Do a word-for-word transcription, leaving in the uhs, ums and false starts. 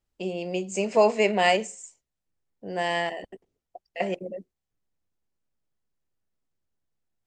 e me desenvolver mais na carreira.